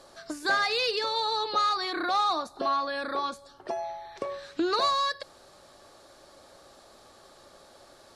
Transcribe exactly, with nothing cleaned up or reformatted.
За ее малый рост, малый рост. Но